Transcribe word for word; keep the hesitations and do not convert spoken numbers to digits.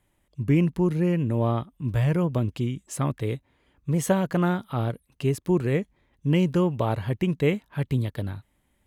ᱵᱤᱱᱯᱩᱨ ᱨᱮ ᱱᱚᱣᱟ ᱵᱷᱚᱭᱨᱚᱵᱵᱟᱸᱠᱤ ᱥᱟᱣᱛᱮ ᱢᱮᱥᱟ ᱟᱠᱟᱱᱟ ᱟᱨ ᱠᱮᱥᱯᱩᱨ ᱨᱮ ᱱᱟᱹᱭ ᱫᱚ ᱵᱟᱨ ᱦᱟᱹᱴᱤᱧ ᱛᱮ ᱦᱟᱹᱴᱤᱧ ᱟᱠᱟᱱᱟ ᱾